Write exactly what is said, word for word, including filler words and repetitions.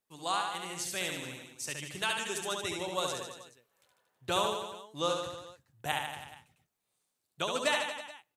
Lot and his family said, you cannot do this one thing. What was it? Don't look back. Don't look back.